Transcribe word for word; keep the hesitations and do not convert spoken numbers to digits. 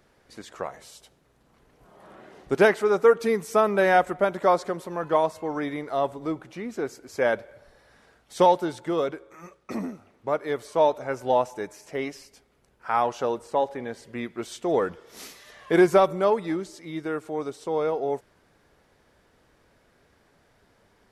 Jesus Christ. The text for the thirteenth Sunday after Pentecost comes from our gospel reading of Luke. Jesus said, "Salt is good, but if salt has lost its taste, how shall its saltiness be restored? It is of no use either for the soil or